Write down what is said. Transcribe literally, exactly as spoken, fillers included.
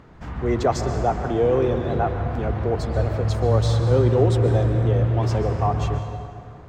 We adjusted to that pretty early, and, and that you know brought some benefits for us early doors. But then, yeah, once they got a partnership.